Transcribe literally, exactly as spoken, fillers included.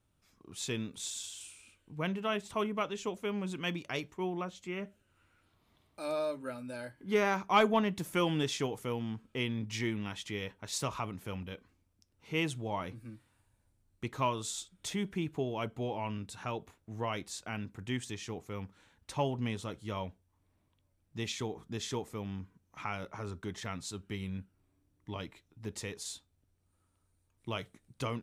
since... When did I tell you about this short film? Was it maybe April last year? Uh, around there. Yeah, I wanted to film this short film in June last year. I still haven't filmed it. Here's why. Mm-hmm. Because two people I brought on to help write and produce this short film told me, it's like, yo, this short this short film ha- has a good chance of being, like, the tits. Like, don't